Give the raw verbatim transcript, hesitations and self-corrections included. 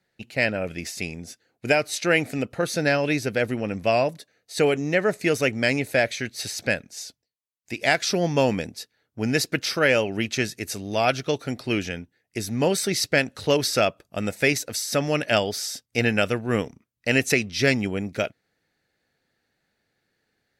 he can out of these scenes without straying from the personalities of everyone involved, so it never feels like manufactured suspense. The actual moment when this betrayal reaches its logical conclusion is mostly spent close up on the face of someone else in another room, and it's a genuine gut